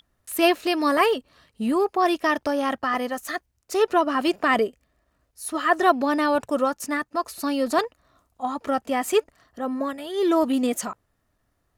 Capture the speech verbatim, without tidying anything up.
सेफले मलाई यो परिकार तयार पारेर साँच्चै प्रभावित पारे। स्वाद र बनावटको रचनात्मक संयोजन अप्रत्याशित र मनै लोभिने छ।